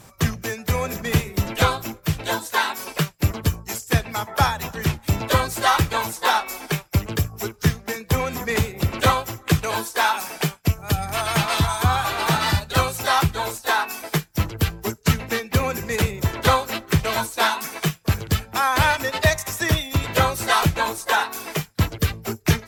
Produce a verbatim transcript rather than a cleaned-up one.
You've been doing to me. Don't, don't stop. You set my body free. Don't stop, don't stop. What you've been doing to me. Don't, don't stop. Uh, don't stop, don't stop. What you've been doing to me. Don't, don't stop. I'm in ecstasy. Don't stop, don't stop. What you've